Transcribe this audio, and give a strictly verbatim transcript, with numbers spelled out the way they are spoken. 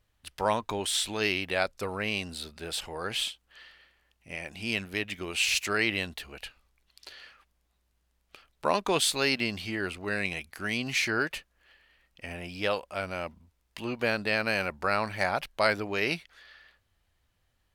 Bronco Slade at the reins of this horse, and he and Vidge goes straight into it. Bronco Slade in here is wearing a green shirt and a yellow and a blue bandana and a brown hat. By the way,